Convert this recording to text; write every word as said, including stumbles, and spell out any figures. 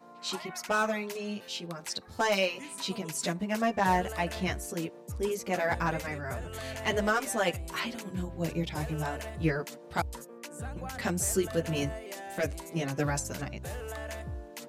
She keeps bothering me. She wants to play. She keeps jumping on my bed. I can't sleep. Please get her out of my room. And the mom's like, I don't know what you're talking about. You're probably come sleep with me for, you know, the rest of the night.